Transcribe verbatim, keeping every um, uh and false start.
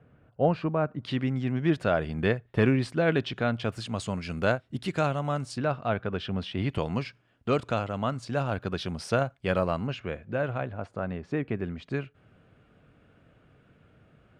on Şubat iki bin yirmi bir tarihinde teröristlerle çıkan çatışma sonucunda iki kahraman silah arkadaşımız şehit olmuş, dört kahraman silah arkadaşımızsa yaralanmış ve derhal hastaneye sevk edilmiştir.